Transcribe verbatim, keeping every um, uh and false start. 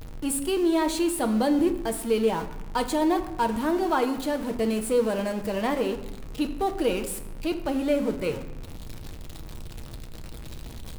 इस्केमियाशी संबंधित असलेल्या अचानक अर्धांगवायूच्या घटनेचे वर्णन करणारे हिप्पोक्रेट्स हे पहिले होते.